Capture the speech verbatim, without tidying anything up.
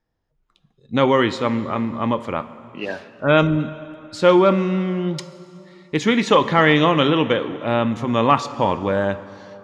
No worries. I'm I'm I'm up for that. Yeah. Um, so um, it's really sort of carrying on a little bit um, from the last pod where